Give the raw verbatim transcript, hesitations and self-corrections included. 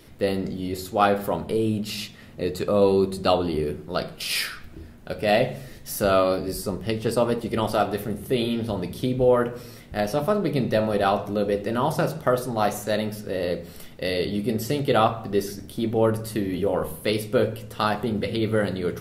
then you swipe from H to O to W, like, okay? So there's some pictures of it. You can also have different themes on the keyboard. Uh, so I thought we can demo it out a little bit. And also has personalized settings. Uh, uh, you can sync it up, this keyboard, to your Facebook typing behavior and your